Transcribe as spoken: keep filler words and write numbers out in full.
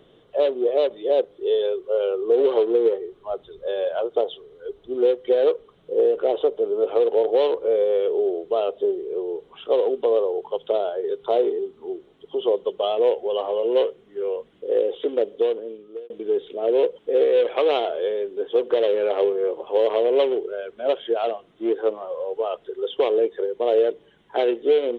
aad iyo aad iyo aad loogu hawleeyahay maanta arrintaas guul laga gaaro khaasatan madaxweyne qorqor uu maaragtay shaqada ugu badan uu qabtaa ay tahay uu kusoo dabaalo wada hadallo iyo si nabdoon in loo bidaysnaado xogaha lasoo galayana wada hadalladu meelo fiican oo diiran oo maaragtay laisku hadlayn karay marayaan xarijeen